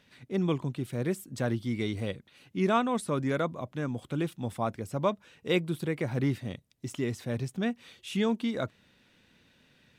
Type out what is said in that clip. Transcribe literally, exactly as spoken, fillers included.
इन मुल्कों की फहरिस्त जारी की गई है। ईरान और सऊदी अरब अपने मुख्तलिफ मफाद के सबब एक दूसरे के हरीफ हैं, इसलिए इस फहरिस्त में शियों की